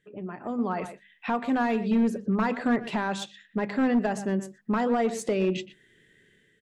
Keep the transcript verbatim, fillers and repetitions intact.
in my own life. How can I use my current cash, my current investments, my life stage